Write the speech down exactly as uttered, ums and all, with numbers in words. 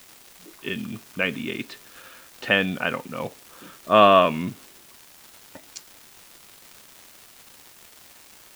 in ninety-eight. ten, I don't know. Um,